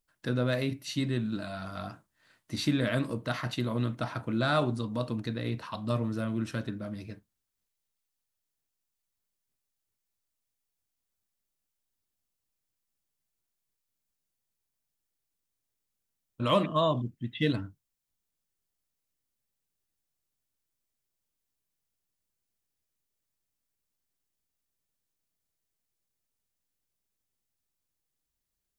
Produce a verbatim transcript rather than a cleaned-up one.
تبدأ بقى ايه تشيل ال تشيل العنق بتاعها، تشيل العنق بتاعها كلها وتظبطهم كده، ايه تحضرهم زي ما بيقولوا شوية البامية كده. العنق اه بت- بتشيلها.